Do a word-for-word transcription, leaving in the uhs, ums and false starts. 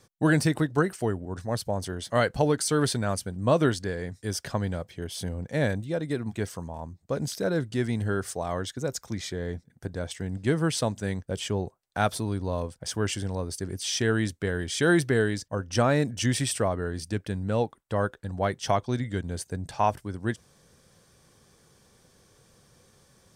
We're going to take a quick break for you. Word from our sponsors. All right, public service announcement. Mother's Day is coming up here soon, and you got to get a gift for mom. But instead of giving her flowers, because that's cliche, pedestrian, give her something that she'll absolutely love. I swear she's going to love this, Dave. It's Shari's Berries. Shari's Berries are giant, juicy strawberries dipped in milk, dark, and white chocolatey goodness, then topped with rich